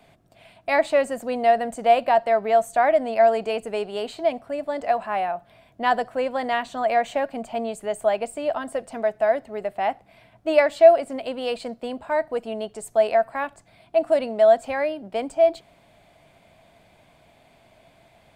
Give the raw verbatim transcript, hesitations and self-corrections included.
Air shows as we know them today got their real start in the early days of aviation in Cleveland, Ohio. Now the Cleveland National Air Show continues this legacy on September third through the fifth. The Air Show is an aviation theme park with unique display aircraft, including military, vintage,